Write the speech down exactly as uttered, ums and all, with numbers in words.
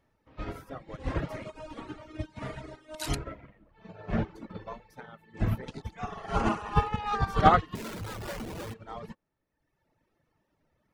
somewhat entertaining. And uh, it took a long time for me to finish. I started